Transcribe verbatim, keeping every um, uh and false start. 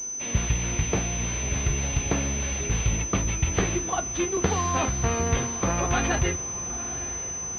J'ai du propre qui nous faut. Faut pas que ça dé...